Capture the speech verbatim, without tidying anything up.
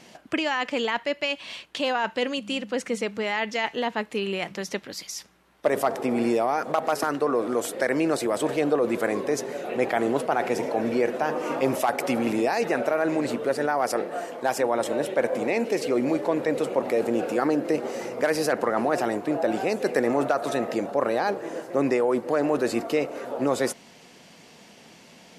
privada, que es la A P P, que va a permitir pues que se pueda dar ya la factibilidad de todo este proceso. Prefactibilidad va, va pasando los, los términos y va surgiendo los diferentes mecanismos para que se convierta en factibilidad y ya entrar al municipio a hacer la, las evaluaciones pertinentes, y hoy muy contentos porque definitivamente gracias al programa de Salento Inteligente tenemos datos en tiempo real donde hoy podemos decir que nos está